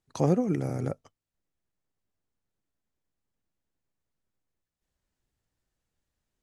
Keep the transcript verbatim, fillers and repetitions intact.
القاهرة ولا لا؟